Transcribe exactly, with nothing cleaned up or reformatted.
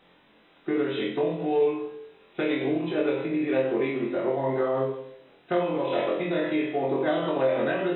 közönség tompol, Feli Gúcs, ez a színidirektor égülten rohangál, felolvassák a tizenkét pontot, eltanulják a nemzeti